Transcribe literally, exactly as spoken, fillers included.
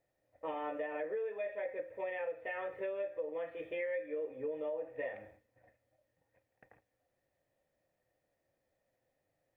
um, that I really wish I could point out a sound to it, but once you hear it, you'll, you'll know it's them.